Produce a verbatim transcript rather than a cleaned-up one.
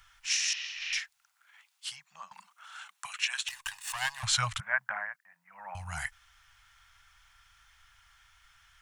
Shh. Keep mum, but just you confine yourself to that diet and you're all right.